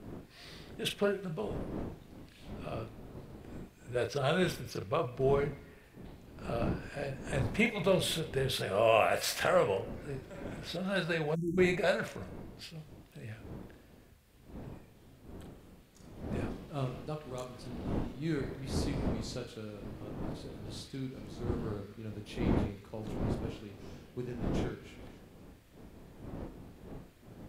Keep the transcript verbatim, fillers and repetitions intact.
Just put it in the book. Uh, that's honest, it's above board. Uh, and, and people don't sit there and say, oh, that's terrible. They, sometimes they wonder where you got it from. So, yeah. Yeah. Um, Doctor Robinson, you you seem to be such a, a, an astute observer of you know the changing culture, especially within the church.